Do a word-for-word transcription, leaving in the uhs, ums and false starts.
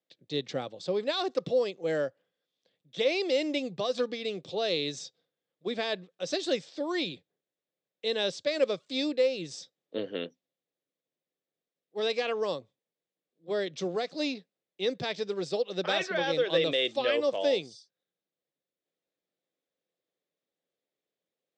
did travel. So we've now hit the point where game-ending, buzzer-beating plays, we've had essentially three in a span of a few days mm-hmm. where they got it wrong, where it directly impacted the result of the basketball I'd rather game. They on the made final no calls. thing.